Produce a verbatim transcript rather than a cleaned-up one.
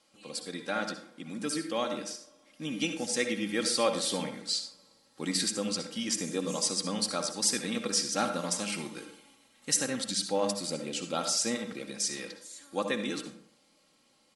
prosperidade e muitas vitórias. Ninguém consegue viver só de sonhos. Por isso estamos aqui estendendo nossas mãos caso você venha precisar da nossa ajuda. Estaremos dispostos a lhe ajudar sempre a vencer, ou até mesmo